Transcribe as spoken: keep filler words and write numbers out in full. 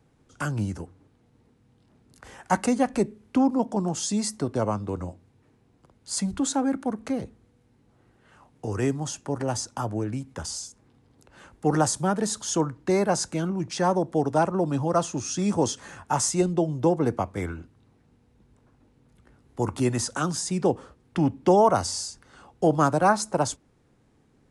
han ido. Aquella que tú no conociste o te abandonó, sin tú saber por qué. Oremos por las abuelitas, por las madres solteras que han luchado por dar lo mejor a sus hijos, haciendo un doble papel. Por quienes han sido tutoras o madrastras